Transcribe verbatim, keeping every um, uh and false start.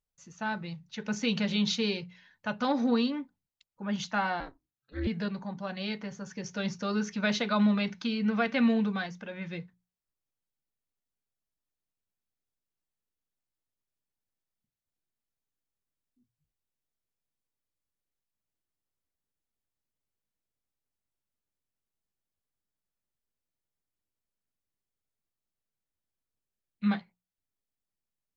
sabe? Tipo assim, que a gente tá tão ruim como a gente tá lidando com o planeta, essas questões todas, que vai chegar um momento que não vai ter mundo mais pra viver. Mas,